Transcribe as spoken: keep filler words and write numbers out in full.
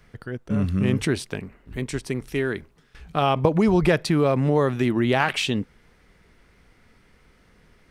Accurate that. Mm-hmm. Interesting. Interesting theory. Uh, but we will get to uh, more of the reaction